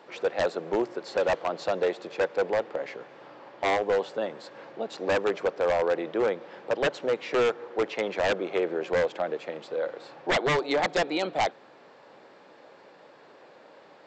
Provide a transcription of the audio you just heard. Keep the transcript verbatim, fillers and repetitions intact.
that has a booth that's set up on Sundays to check their blood pressure. All those things. Let's leverage what they're already doing, but let's make sure we change our behavior as well as trying to change theirs. Right, well, you have to have the impact.